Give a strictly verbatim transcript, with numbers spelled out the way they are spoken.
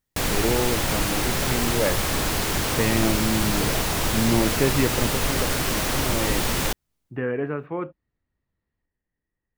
Europa, no sé quién lo es. Em, no sé si de pronto tengo la oportunidad como de, de ver esas fotos